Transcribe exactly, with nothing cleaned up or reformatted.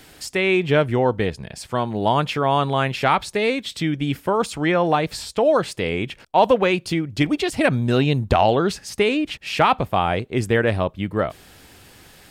stage of your business, from launch your online shop stage to the first real life store stage, all the way to did we just hit a million dollars stage? Shopify is there to help you grow.